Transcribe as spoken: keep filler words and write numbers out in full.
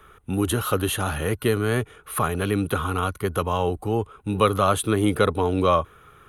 مجھے خدشہ ہے کہ میں فائنل امتحانات کے دباؤ کو برداشت نہیں کر پاؤں گا۔